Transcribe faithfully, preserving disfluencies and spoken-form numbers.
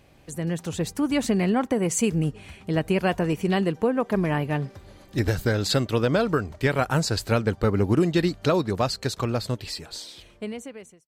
Desde nuestros estudios en el norte de Sydney, en la tierra tradicional del pueblo Cameraygal. Y desde el centro de Melbourne, tierra ancestral del pueblo Gurungeri, Claudio Vázquez con las noticias. En ese